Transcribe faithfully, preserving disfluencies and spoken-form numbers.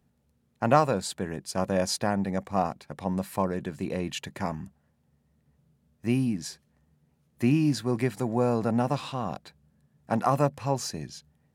And other spirits are there standing apart upon the forehead of the age to come. These, these will give the world another heart, and other pulses,